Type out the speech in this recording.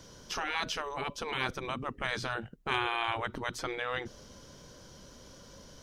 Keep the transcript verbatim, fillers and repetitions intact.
try to optimize the node replacer uh, with, with some newing.